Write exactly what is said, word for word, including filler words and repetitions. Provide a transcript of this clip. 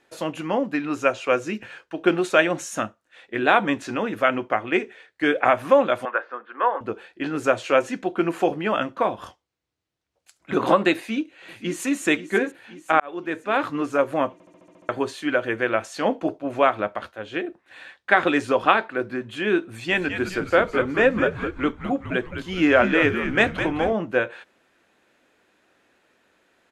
du monde, il nous a choisis pour que nous soyons saints. Et là, maintenant, il va nous parler qu'avant la fondation du monde, il nous a choisis pour que nous formions un corps. Le grand défi ici, c'est que à, au départ, nous avons reçu la révélation pour pouvoir la partager, car les oracles de Dieu viennent de ce peuple, même le couple qui allait mettre au monde